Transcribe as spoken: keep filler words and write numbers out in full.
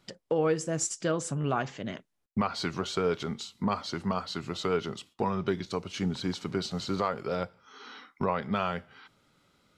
or is there still some life in it? Massive resurgence, massive, massive resurgence. One of the biggest opportunities for businesses out there right now.